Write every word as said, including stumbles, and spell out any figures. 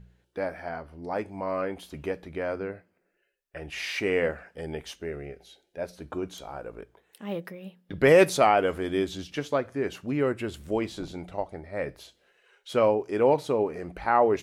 that have like minds to get together and share an experience. That's the good side of it. I agree. The bad side of it is, is just like this. We are just voices and talking heads. So it also empowers